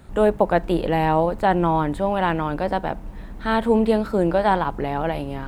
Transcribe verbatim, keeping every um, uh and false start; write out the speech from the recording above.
โดยปกติแล้วจะนอนช่วงเวลานอนก็จะแบบห้าทุ่มเที่ยงคืนก็จะหลับแล้วอะไรเงี้ย